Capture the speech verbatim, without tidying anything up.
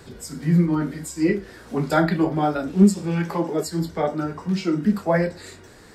zu diesem neuen P C. Und danke nochmal an unsere Kooperationspartner Crucial und Be Quiet.